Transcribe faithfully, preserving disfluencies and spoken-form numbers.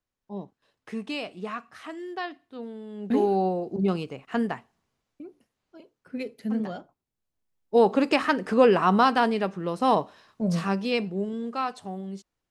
어. 그게 약 한 달 에? 정도 운영이 돼. 한 달. 응? 에? 그게 한 되는 달. 거야? 어, 그렇게 한, 그걸 라마단이라 불러서 어. 자기의 몸과 정신